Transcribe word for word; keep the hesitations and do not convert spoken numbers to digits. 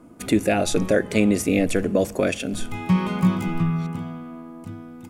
two thousand thirteen is the answer to both questions.